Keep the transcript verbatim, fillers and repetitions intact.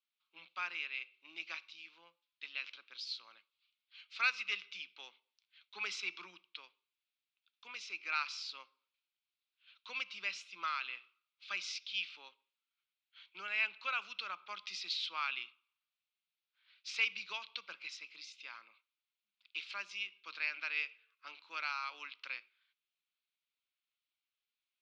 un parere negativo delle altre persone. Frasi del tipo: come sei brutto, come sei grasso, come ti vesti male, fai schifo, non hai ancora avuto rapporti sessuali, sei bigotto perché sei cristiano. E frasi potrei andare ancora oltre.